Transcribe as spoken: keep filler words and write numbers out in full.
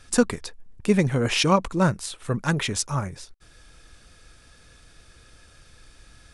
took it, giving her a sharp glance from anxious eyes.